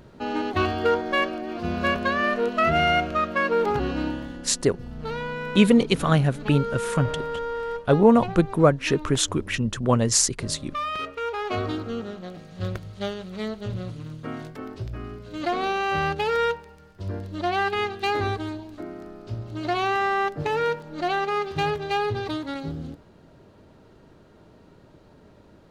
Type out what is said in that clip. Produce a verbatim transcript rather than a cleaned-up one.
Still, even if I have been affronted, I will not begrudge a prescription to one as sick as you.